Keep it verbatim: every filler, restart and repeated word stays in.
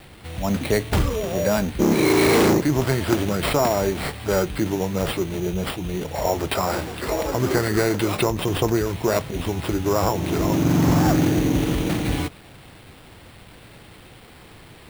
One kick, you're done. People think because of my size that people don't mess with me. They mess with me all the time. I'm the kind of guy that just jumps on somebody and grapples them to the ground, you know.